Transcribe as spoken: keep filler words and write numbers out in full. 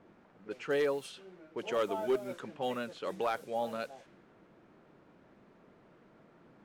The trails, which are the wooden components, are black walnut.